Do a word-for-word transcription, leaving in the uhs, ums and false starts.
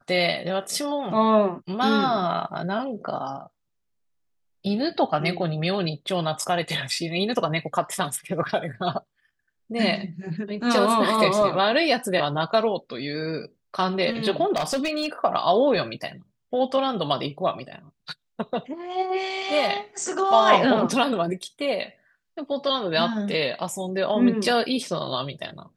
て、で、私も、ああ、うん。まあ、なんか、犬とかうん。猫に妙に超懐かれてるし、犬とか猫飼ってたんですけど、彼が。で、めっうんうちゃ疲れてるし、んうん悪いやつではなかろうという感じで、じゃあうん。今度遊びに行くから会おうよ、みたいな。ポートランドまで行くわ、みたいな。うん。へえ、で、すごい。まあ、ポートうん。ランドまで来て、で、ポートランドで会っうん。て遊んで、あ、めっちうん。ゃいい人だな、みたいな。